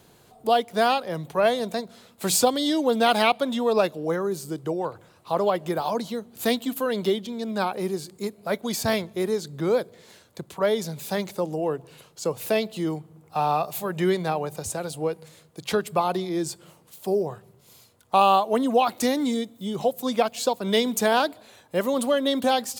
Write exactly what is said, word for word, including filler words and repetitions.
like that and pray and thank. For some of you, when that happened, you were like, where is the door? How do I get out of here? Thank you for engaging in that. It is, it like we sang, it is good to praise and thank the Lord. So thank you uh, for doing that with us. That is what the church body is for. Uh, when you walked in, you you hopefully got yourself a name tag. Everyone's wearing name tags